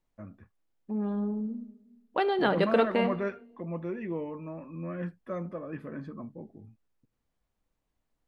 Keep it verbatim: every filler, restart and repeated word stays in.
Antes. Mm, bueno, De no, todas yo creo maneras, como que te, como te digo, no, no es tanta la diferencia tampoco.